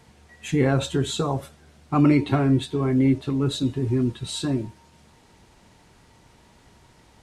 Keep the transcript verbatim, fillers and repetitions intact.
She asked herself, how many times do I need to listen to him to sing?